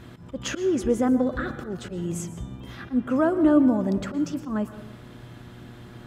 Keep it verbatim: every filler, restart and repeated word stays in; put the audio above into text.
The trees resemble apple trees and grow no more than twenty-five